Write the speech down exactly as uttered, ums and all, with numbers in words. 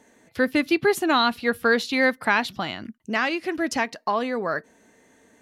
for fifty percent off your first year of Crash Plan. Now you can protect all your work